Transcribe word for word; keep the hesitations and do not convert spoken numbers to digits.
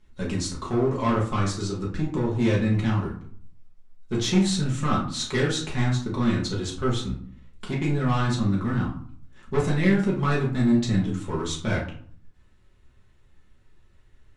against the cold artifices of the people he had encountered. The chiefs in front scarce cast a glance at his person, keeping their eyes on the ground, with an air that might have been intended for respect.